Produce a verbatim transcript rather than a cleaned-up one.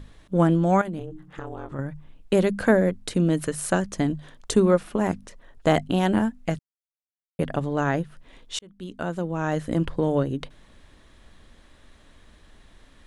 One morning, however, it occurred to Missus Sutton to reflect that Anna, at the end of life, should be otherwise employed.